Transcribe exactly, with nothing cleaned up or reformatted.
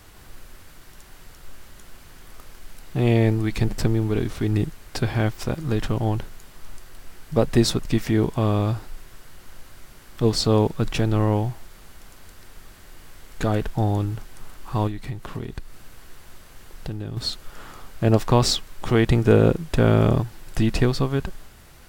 and we can determine whether if we need to have that later on. But this would give you uh, also a general guide on how you can create the nails, and of course creating the, the details of it